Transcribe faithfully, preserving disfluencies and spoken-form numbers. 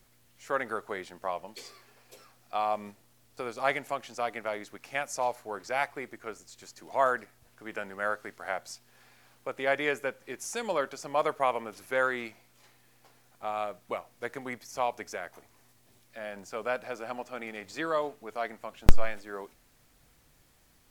Schrodinger equation problems. Um, so there's eigenfunctions, eigenvalues we can't solve for exactly because it's just too hard. It could be done numerically, perhaps. But the idea is that it's similar to some other problem that's very, uh, well, that can be solved exactly. And so that has a Hamiltonian H zero with eigenfunction psi n zero